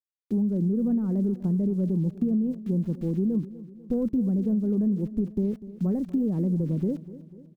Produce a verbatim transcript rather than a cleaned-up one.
உங்கள் நிறுவன அளவில் கண்டறிவது முக்கியமே என்ற போதிலும் போட்டி வணிகங்களுடன் ஒப்பிட்டு வளர்ச்சியை அளவிடுவது